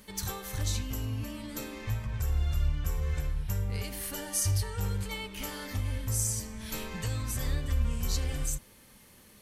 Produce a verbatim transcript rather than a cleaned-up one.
trop fragile, efface toutes les caresses dans un dernier geste.